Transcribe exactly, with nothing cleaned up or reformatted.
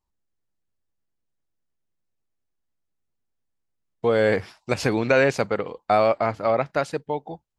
Pues la segunda de esa, pero a- a- ahora hasta hace poco.